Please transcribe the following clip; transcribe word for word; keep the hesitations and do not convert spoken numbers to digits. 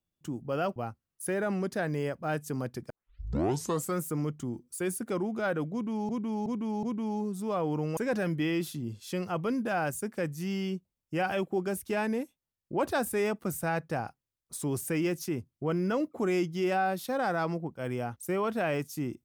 mutu ba za ku ba, sai ran mutane ya ɓaci matuƙa. Ba sa son su mutu, sai suka ruga da gudu gudu gudu gudu zuwa wurin suka tambaye shi, shin abin da suka ji ya aiko gaskiya ne? Wata sai ya fusata sosai ya ce, wannan kurege ya sharara muku ƙarya. Sai wata ya ce,